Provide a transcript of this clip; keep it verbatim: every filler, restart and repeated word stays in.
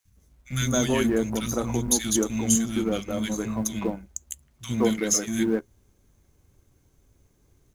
Nagoya contrajo nupcias con un ciudadano de Hong Kong, donde reside